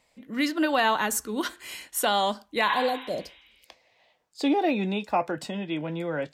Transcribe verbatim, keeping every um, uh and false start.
reasonably well at school. So yeah, I like that. So you had a unique opportunity when you were a